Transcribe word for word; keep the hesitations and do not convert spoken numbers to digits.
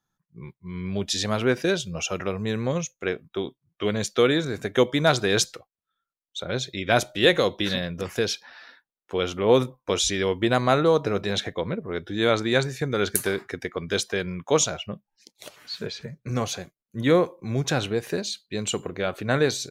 muchísimas veces nosotros mismos, tú, tú en Stories dices, ¿qué opinas de esto? ¿Sabes? Y das pie que opinen. Entonces, pues luego, pues si opinan mal, luego te lo tienes que comer, porque tú llevas días diciéndoles que te, que te contesten cosas, ¿no? Sí, sí. No sé. Yo muchas veces pienso, porque al final es